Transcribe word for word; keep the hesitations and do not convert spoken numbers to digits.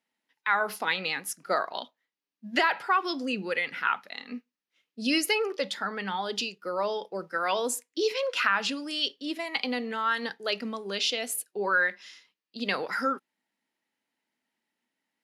our finance girl. That probably wouldn't happen. Using the terminology girl or girls, even casually, even in a non like malicious or, you know, hurt